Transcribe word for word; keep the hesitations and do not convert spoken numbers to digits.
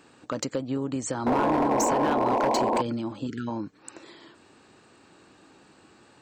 katika juhudi za amani na usalama katika eneo hilo.